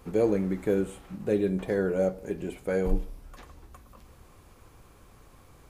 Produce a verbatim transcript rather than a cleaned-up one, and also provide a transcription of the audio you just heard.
building because they didn't tear it up, it just failed.